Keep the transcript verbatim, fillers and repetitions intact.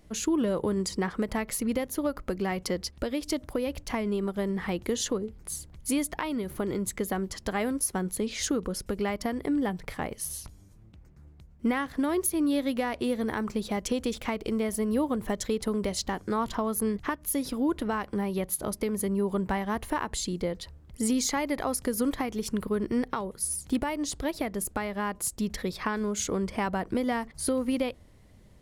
Schule und nachmittags wieder zurück begleitet, berichtet Projektteilnehmerin Heike Schulz. Sie ist eine von insgesamt dreiundzwanzig Schulbusbegleitern im Landkreis. Nach neunzehnjähriger ehrenamtlicher Tätigkeit in der Seniorenvertretung der Stadt Nordhausen hat sich Ruth Wagner jetzt aus dem Seniorenbeirat verabschiedet. Sie scheidet aus gesundheitlichen Gründen aus. Die beiden Sprecher des Beirats, Dietrich Hanusch und Herbert Miller, sowie der